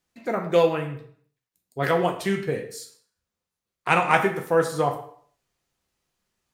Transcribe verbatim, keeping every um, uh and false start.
that I'm going, like I want two picks. I don't. I think the first is off